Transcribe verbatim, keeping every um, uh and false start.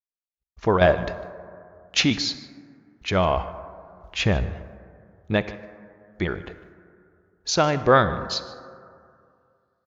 forehead, cheeks, jaw, chin, neck, beard, sideburns.